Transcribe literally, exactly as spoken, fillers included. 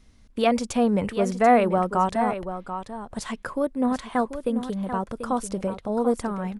The entertainment the was entertainment very well got, was very up, well got up, but I could not help could thinking not about the cost of it all the time.